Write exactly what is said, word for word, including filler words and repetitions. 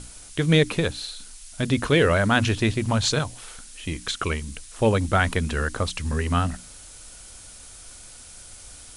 "Give me a kiss. I declare I am agitated myself," she exclaimed, falling back into her customary manner.